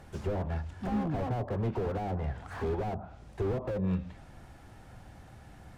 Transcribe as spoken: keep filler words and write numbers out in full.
สุดยอดนะใครเข้าแกรมมี่โกลด์ได้เนี่ยถือว่าถือว่าเป็น